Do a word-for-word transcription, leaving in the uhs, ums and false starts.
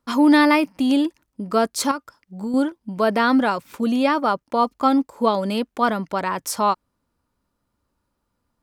पाहुनालाई तिल, गच्छक, गुर, बदाम र फुलिया वा पपकर्न खुवाउने परम्परा छ।